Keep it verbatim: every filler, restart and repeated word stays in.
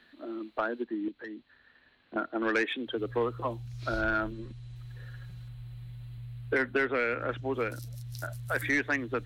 uh, by the D U P uh, in relation to the protocol. Um, there, there's, a, I suppose, a, a few things that